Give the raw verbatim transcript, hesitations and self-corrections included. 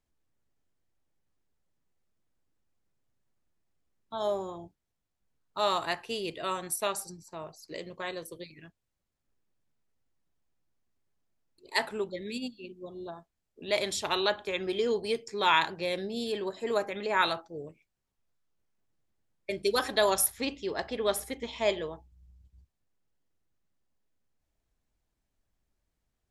اه. اه اكيد، اه نصاص نصاص لانه عيلة صغيرة. اكله جميل والله. لا ان شاء الله بتعمليه وبيطلع جميل وحلو، هتعمليه على طول. انت واخدة وصفتي واكيد وصفتي حلوة.